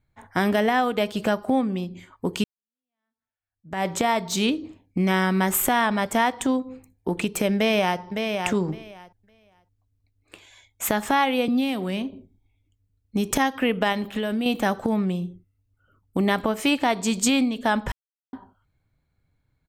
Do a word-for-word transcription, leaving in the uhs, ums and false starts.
angalau dakika kumi ukitumia bajaji na masaa matatu ukitembea tu. Safari yenyewe ni takriban kilomita kumi. Unapofika jijini Kampala